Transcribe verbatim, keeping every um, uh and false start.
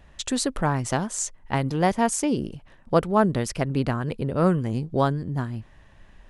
to surprise us and let us see what wonders can be done in only one night.